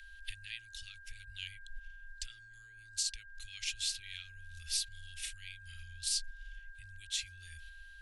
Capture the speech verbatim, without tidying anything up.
At nine o'clock that night, Tom Merwin stepped cautiously out of the small frame house in which he lived.